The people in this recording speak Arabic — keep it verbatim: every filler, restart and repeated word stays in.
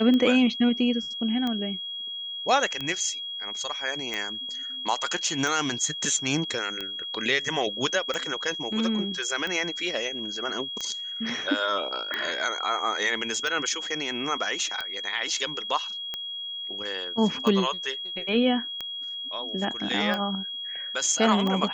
طب انت ايه، مش ناوي تيجي تسكن هنا ولا ايه؟ وانا كان نفسي انا بصراحه يعني ما اعتقدش ان انا من ست سنين كان الكليه دي موجوده، ولكن لو كانت موجوده امم. كنت زمان يعني فيها يعني من زمان قوي. آه أنا- يعني بالنسبه لي انا بشوف يعني ان انا بعيش ع- يعني عايش جنب البحر وفي وفي الفترات دي. كلية. اه وفي لا، كليه. اه. بس انا فعلا عمري ما الموضوع